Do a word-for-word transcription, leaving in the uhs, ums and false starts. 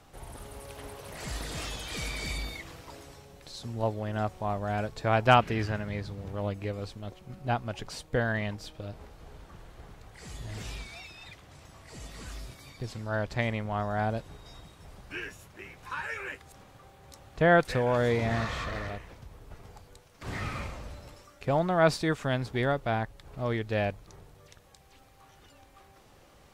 Some leveling up while we're at it too. I doubt these enemies will really give us much, not much experience, but yeah. Get some Raritanium while we're at it. This be pirates. Territory, and shut up. Killing the rest of your friends. Be right back. Oh, you're dead.